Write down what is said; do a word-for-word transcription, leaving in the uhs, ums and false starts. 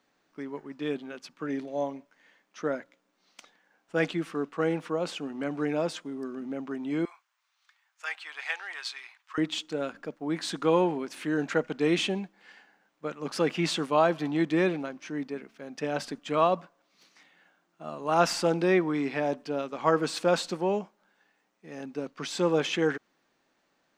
what we did, and that's a pretty long trek. Thank you for praying for us and remembering us. We were remembering you. Thank you to Henry as he preached uh, a couple weeks ago with fear and trepidation, but it looks like he survived and you did, and I'm sure he did a fantastic job. Uh, last Sunday we had uh, the Harvest Festival, and uh, Priscilla shared her